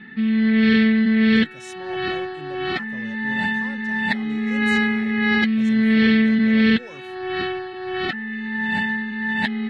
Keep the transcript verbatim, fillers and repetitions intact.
Like a small boat into Makalit, where a contact on the inside has informed them that a wharf